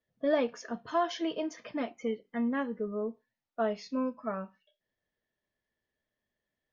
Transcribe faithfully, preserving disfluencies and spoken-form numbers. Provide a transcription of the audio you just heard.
The lakes are partially interconnected and navigable by small craft.